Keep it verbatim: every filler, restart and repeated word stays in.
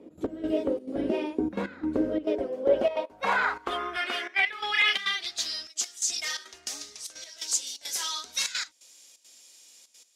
둥글게 둥글게 둥글게 둥글게 빙글빙글 돌아가며 춤을 춥시다.